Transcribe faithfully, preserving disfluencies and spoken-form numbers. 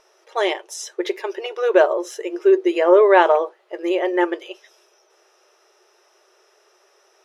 Plants which accompany bluebells include the yellow rattle and the anemone.